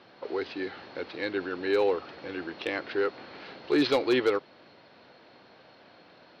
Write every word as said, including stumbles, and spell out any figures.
with you at the end of your meal or end of your camp trip. Please don't leave it